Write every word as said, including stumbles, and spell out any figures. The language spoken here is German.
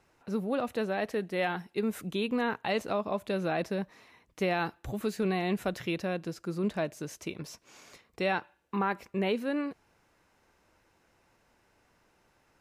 Sowohl auf der Seite der Impfgegner als auch auf der Seite der professionellen Vertreter des Gesundheitssystems. Der Mark Navin